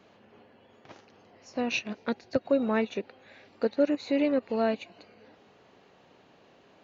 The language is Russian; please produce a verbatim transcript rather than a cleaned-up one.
саша а ты такой мальчик который все время плачет